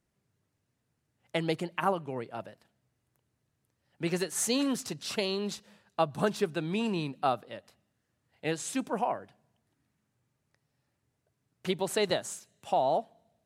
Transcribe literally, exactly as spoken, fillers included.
and make an allegory of it, because it seems to change a bunch of the meaning of it. And it's super hard. People say this: Paul,